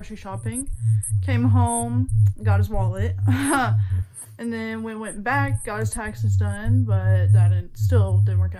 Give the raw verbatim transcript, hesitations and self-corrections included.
grocery shopping, came home, got his wallet, and then we went back, got his taxes done, but that didn't, still didn't work out.